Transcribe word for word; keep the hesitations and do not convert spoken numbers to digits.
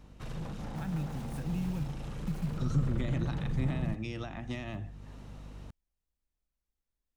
Ăn được thì dẫn đi luôn. Nghe lạ nha, nghe lạ nha.